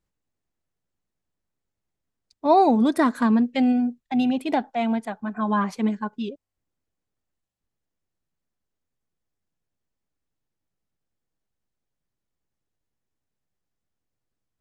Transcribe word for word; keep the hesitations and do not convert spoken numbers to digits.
โอ้รู้จักค่ะมันเป็นอนิเมะที่ดัดแปลงมาจากมันฮวาใช่ไหมคะพี่